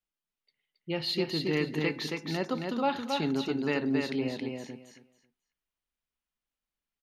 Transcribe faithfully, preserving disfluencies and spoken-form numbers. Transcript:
Hja sitte der drekst net op te wachtsjen dat it wer mislearret.